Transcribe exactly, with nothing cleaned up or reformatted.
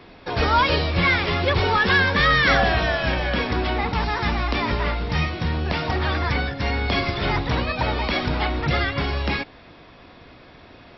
所以战士火辣辣。